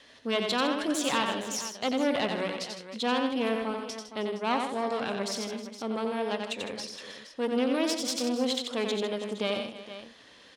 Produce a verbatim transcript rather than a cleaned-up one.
We had John Quincy Adams, Edward Everett, John Pierpont, and Ralph Waldo Emerson among our lecturers, with numerous distinguished clergymen of the day.